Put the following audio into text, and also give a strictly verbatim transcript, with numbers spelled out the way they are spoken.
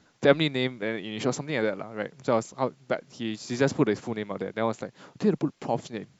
family name and initial something like that lah right so I was out but he he just put his full name out there then I was like do you have to put prof's name